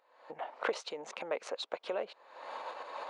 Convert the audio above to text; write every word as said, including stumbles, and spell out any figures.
Christians can make such speculation.